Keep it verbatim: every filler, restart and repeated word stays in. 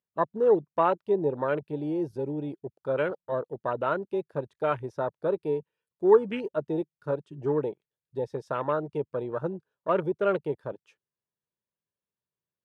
अपने उत्पाद के निर्माण के लिए ज़रूरी उपकरण और उपादान के खर्च का हिसाब करके कोई भी अतिरिक्त खर्च जोड़ें, जैसे सामान के परिवहन और वितरण के खर्च।